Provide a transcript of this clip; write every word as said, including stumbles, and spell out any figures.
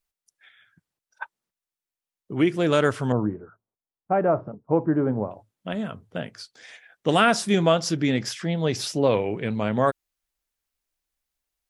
The weekly letter from a reader. Hi, Dustin. Hope you're doing well. I am. Thanks. The last few months have been extremely slow in my market.